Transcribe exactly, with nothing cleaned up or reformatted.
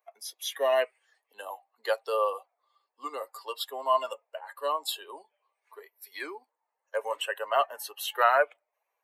and subscribe. You know, got the lunar eclipse going on in the background too. Great view. Everyone check them out and subscribe.